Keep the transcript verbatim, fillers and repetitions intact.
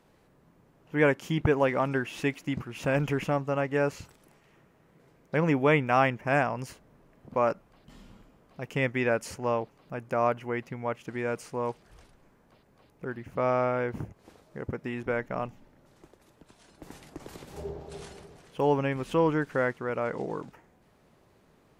So we gotta keep it like under sixty percent or something, I guess. I only weigh nine pounds, but I can't be that slow. I dodge way too much to be that slow. thirty-five. Gotta put these back on. Soul of a Nameless Soldier, cracked red eye orb.